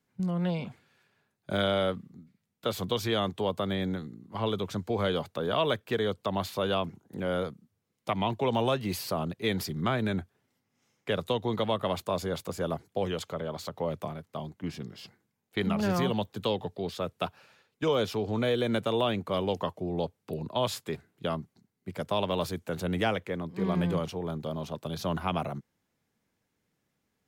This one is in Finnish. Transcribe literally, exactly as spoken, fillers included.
No niin. Öö, tässä on tosiaan tuota niin, hallituksen puheenjohtaja allekirjoittamassa ja öö, tämä on kuulemma lajissaan ensimmäinen. Kertoo, kuinka vakavasta asiasta siellä Pohjois-Karjalassa koetaan, että on kysymys. Finnair siis ilmoitti toukokuussa, että Joensuuhun ei lennetä lainkaan lokakuun loppuun asti. Ja mikä talvella sitten sen jälkeen on tilanne mm. Joensuun lentojen osalta, niin se on hämärä.